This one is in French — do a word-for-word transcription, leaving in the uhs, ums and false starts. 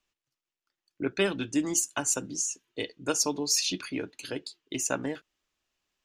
Le père de Dénis Hassabis est d'ascendance chypriote grecque et sa mère.